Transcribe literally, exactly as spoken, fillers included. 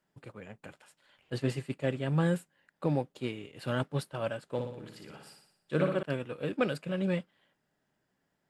que juegan cartas. Lo especificaría más como que son apostadoras compulsivas. Yo lo catalogo, eh, bueno, es que el anime